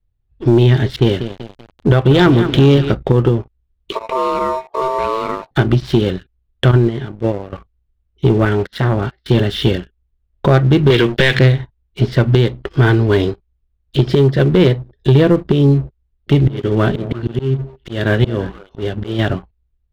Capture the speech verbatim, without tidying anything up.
mia acel dok yamo tye ka kodo abicel tonne aboro i wang cawa acel acel. Kot bedo peke i cabet man weng. I ceng cabet lyeto piny bedo wa i digri pyera aryo wi abiro.